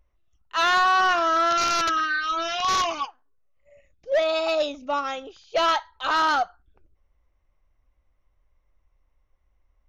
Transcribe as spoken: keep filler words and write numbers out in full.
Ah! Please, Vine, shut up!